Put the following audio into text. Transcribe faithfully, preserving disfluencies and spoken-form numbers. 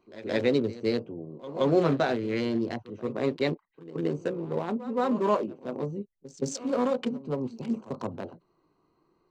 الأغاني بالذات وعمومًا بقى أغاني، أكل، شرب، أيًا كان، كل إنسان بيبقى عنده بيبقى عنده رأي فاهم قصدي؟ بس في آراء كده بتبقى مستحيل تتقبّلها.